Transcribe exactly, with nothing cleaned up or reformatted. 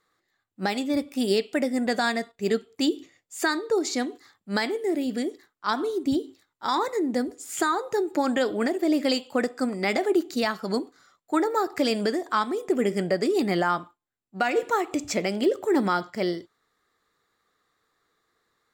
மனிதருக்கு ஏற்படுகின்றதான திருப்தி, சந்தோஷம், மனநிறைவு, அமைதி, ஆனந்தம், சாந்தம் போன்ற உணர்வலைகளை கொடுக்கும் நடவடிக்கையாகவும் குணமாக்கல் என்பது அமைந்து விடுகின்றது எனலாம். வழிபாட்டுச் சடங்கில் குணமாக்கல்.